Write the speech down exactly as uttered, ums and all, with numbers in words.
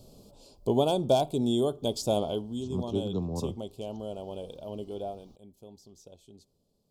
But when I'm back in New York next time, I really want to take my camera and I want to I want to go down and, and film some sessions.